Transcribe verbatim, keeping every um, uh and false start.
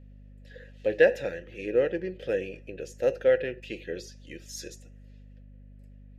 By that time he had already been playing in the Stuttgarter Kickers youth system.